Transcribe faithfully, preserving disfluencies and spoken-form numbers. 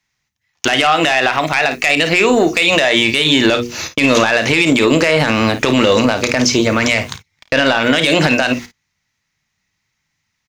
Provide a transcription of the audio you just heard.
Là do vấn đề là không phải là cây nó thiếu cái vấn đề gì cái gì lực, nhưng ngược lại là thiếu dinh dưỡng cái thằng trung lượng là cái canxi và magie, cho nên là nó vẫn hình thành